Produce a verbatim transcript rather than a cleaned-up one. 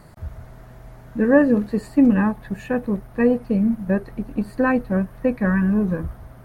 The result is similar to shuttle dating, but it is lighter, thicker and looser.